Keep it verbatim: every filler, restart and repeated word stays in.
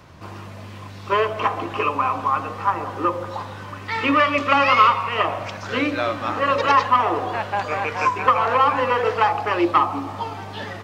First Captain Kilowell by the tail, look. See where we blow them up? There. See? Little black hole. You've got a lovely little black belly button.